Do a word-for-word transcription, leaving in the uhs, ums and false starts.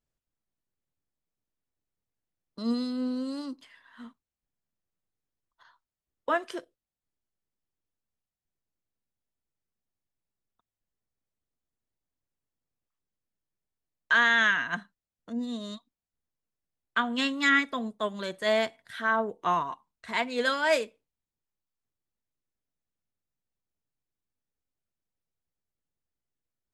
อืมอ้วนคืออ่าอืมเอาง่ายๆตรงๆเลยเจ๊เข้าออกแค่นี้เลย